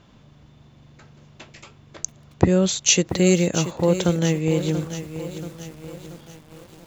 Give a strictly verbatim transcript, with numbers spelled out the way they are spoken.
пес четыре охота на ведьм